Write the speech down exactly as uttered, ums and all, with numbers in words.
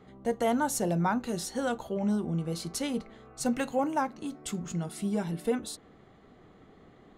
der danner Salamancas hæderkronede universitet, som blev grundlagt i tusind og fireoghalvfems.